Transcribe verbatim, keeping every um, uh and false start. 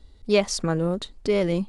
Yes, my lord, dearly.